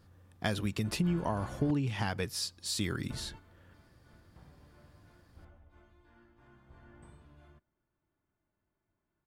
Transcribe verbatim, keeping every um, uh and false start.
as we continue our Holy Habits series.